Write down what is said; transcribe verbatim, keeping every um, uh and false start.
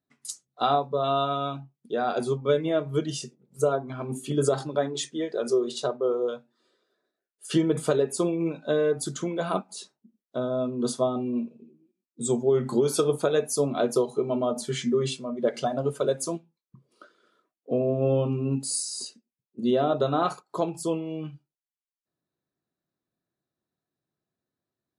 Aber ja, also bei mir würde ich sagen, haben viele Sachen reingespielt. Also ich habe viel mit Verletzungen äh, zu tun gehabt. Ähm, das waren sowohl größere Verletzungen als auch immer mal zwischendurch mal wieder kleinere Verletzungen. Und ja, danach kommt so ein